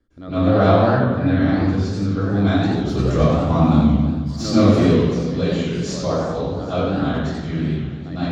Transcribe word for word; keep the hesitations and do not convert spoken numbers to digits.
Another hour, and their amethyst and purple mantles would drop upon them. Snowfields and glaciers sparkle without an eye to beauty.